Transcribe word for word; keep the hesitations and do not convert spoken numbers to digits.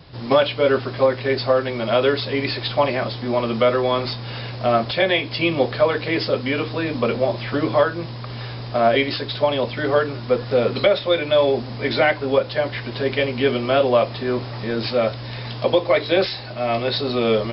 much better for color case hardening than others. eighty-six twenty happens to be one of the better ones. Um, ten eighteen will color case up beautifully, but it won't through harden. Uh, eighty-six twenty will through harden, but the, the best way to know exactly what temperature to take any given metal up to is uh, a book like this. Um, this is a